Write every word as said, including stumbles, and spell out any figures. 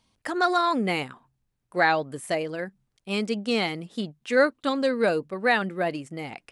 "Come along now," growled the sailor, and again he jerked on the rope around Ruddy's neck.